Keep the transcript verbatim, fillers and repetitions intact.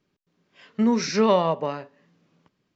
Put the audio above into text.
ну жаба